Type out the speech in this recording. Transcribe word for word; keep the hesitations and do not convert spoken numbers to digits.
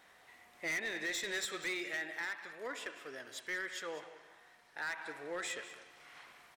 And in addition, this would be an act of worship for them, a spiritual act of worship.